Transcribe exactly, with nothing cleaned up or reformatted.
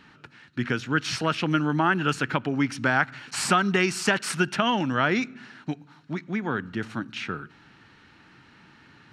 Because Rich Schlesselman reminded us a couple weeks back, Sunday sets the tone, right? We, we were a different church.